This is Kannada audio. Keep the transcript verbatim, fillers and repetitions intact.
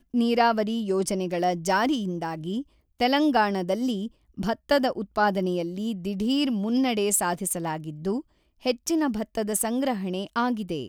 ನೀರಾವರಿ ಯೋಜನೆಗಳ ಜಾರಿಯಿಂದಾಗಿ ತೆಲಂಗಾಣದಲ್ಲಿ ಭತ್ತದ ಉತ್ಪಾದನೆಯಲ್ಲಿ ದಿಢೀರ್ ಮುನ್ನಡೆ ಸಾಧಿಸಲಾಗಿದ್ದು, ಹೆಚ್ಚಿನ ಭತ್ತದ ಸಂಗ್ರಹಣೆ ಆಗಿದೆ.